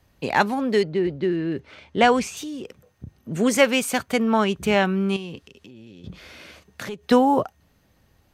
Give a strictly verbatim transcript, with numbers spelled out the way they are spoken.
Et avant de, de, de... Là aussi, vous avez certainement été amené très tôt